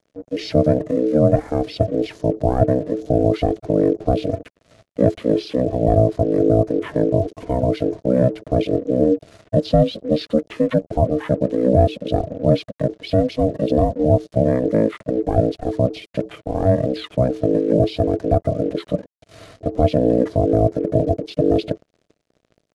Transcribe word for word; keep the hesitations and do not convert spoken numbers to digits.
The seven and a year and a half sentence for bribing a former South Korean president. F T S sent a letter from the American Chamber of Commerce and Korea to President Moon that says the strategic partnership with the U S is at risk if Samsung is not more fully engaged in Biden's efforts to try and strengthen the U S semiconductor industry. The pressing need for America to build up its domestic